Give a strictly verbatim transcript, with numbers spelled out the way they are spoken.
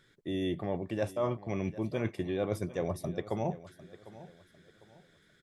Y como porque ya estaba como en un punto en el que yo ya me sentía bastante cómodo.